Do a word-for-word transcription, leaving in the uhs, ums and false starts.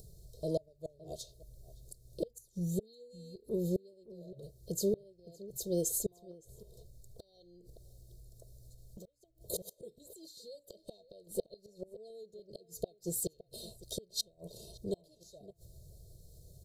I love it very much. It's really, really good. It's really good. It's really smart. And there's some crazy shit that happens that I just really didn't expect to see. It's a kid show. No, kid show.